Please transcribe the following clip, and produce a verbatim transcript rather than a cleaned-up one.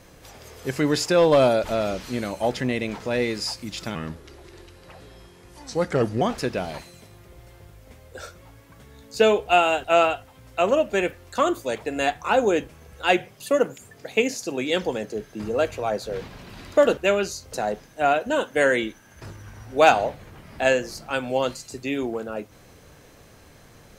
If we were still, uh, uh, you know, alternating plays each time. It's like I want to die. So, uh, uh, a little bit of conflict in that I would, I sort of hastily implemented the electrolyzer prototype. There was type, uh, not very well, as I'm wont to do when I